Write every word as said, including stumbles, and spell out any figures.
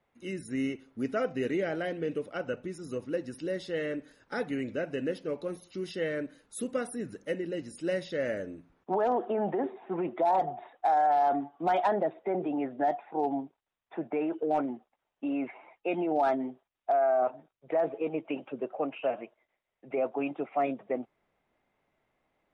easy without the realignment of other pieces of legislation, arguing that the national constitution supersedes any legislation. Well, in this regard, um, my understanding is that from today on, if anyone uh, does anything to the contrary, they are going to find them